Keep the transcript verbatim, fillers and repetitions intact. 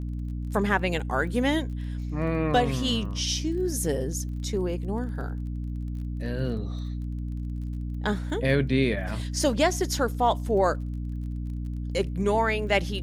from having an argument, mm. but he chooses to ignore her. Ugh. Uh-huh. Oh dear. So yes, it's her fault for ignoring that he